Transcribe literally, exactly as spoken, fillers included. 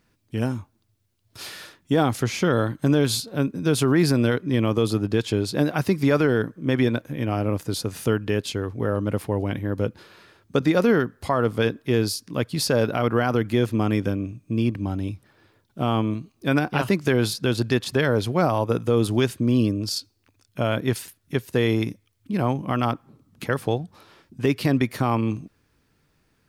Yeah. Yeah, for sure. And there's and there's a reason there, you know, those are the ditches. And I think the other, maybe, you know, I don't know if this is a third ditch or where our metaphor went here, but but the other part of it is, like you said, I would rather give money than need money. Um, and that, yeah. I think there's there's a ditch there as well, that those with means, uh, if if they, you know, are not careful, they can become